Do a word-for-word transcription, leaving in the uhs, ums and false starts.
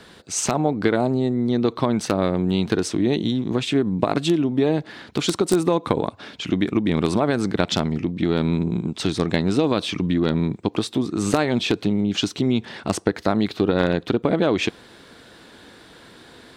Samo granie nie do końca mnie interesuje i właściwie bardziej lubię to wszystko, co jest dookoła. Czyli lubię, lubiłem rozmawiać z graczami, lubiłem coś zorganizować, lubiłem po prostu zająć się tymi wszystkimi aspektami, które, które pojawiały się.